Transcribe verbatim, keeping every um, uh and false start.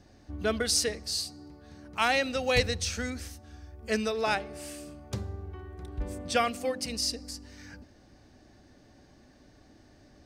Number six, I am the way, the truth, and the life. John fourteen, six.